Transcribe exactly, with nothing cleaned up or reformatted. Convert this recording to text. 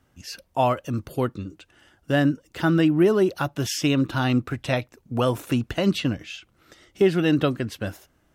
are important, then can they really at the same time protect wealthy pensioners? Here's what Ian Duncan Smith.